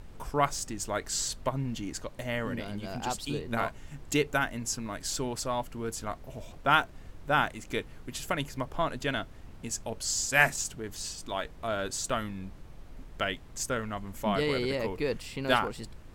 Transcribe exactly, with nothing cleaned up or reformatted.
crust is like spongy, it's got air in no, it, and no, you can just eat that, not. dip that in some like sauce afterwards. You're like, oh, that that is good. Which is funny because my partner Jenna is obsessed with like uh, stone baked, stone oven fired, yeah, whatever yeah, they're called. Good. She knows that, what she's